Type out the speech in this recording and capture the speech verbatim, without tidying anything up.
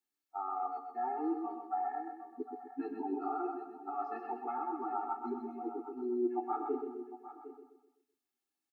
à, cái phần vẽ đền bù đó uh, sẽ thông báo mà đi thông báo trên thông báo trên